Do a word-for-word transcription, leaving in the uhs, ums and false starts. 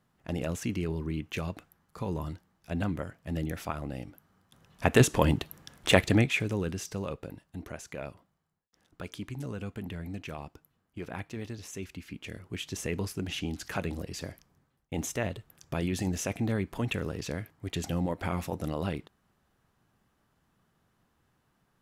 and the L C D will read job, colon, a number, and then your file name. At this point, check to make sure the lid is still open and press go. By keeping the lid open during the job, you have activated a safety feature which disables the machine's cutting laser. Instead, by using the secondary pointer laser, which is no more powerful than a light,